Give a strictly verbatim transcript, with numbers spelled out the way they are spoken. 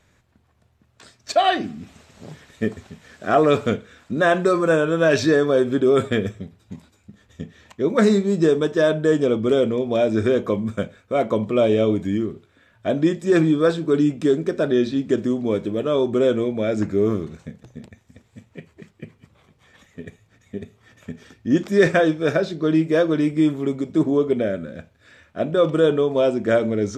Chai! Hello, Nando, and I share my video. You may be the Machan Daniel Breno as a comply with you. And it is basically can get an issue too much, but now Breno as go. It is basically give to work. And no Breno as a gang.